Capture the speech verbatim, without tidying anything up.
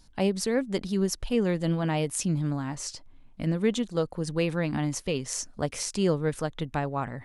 I observed that he was paler than when I had seen him last, and the rigid look was wavering on his face, like steel reflected by water.